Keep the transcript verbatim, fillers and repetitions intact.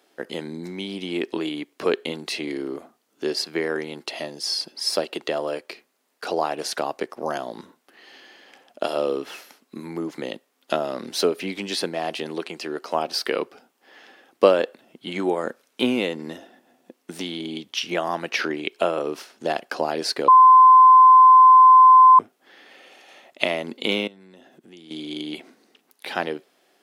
are immediately put into this very intense psychedelic kaleidoscopic realm of movement. Um, so if you can just imagine looking through a kaleidoscope, but you are in the geometry of that kaleidoscope, and in the kind of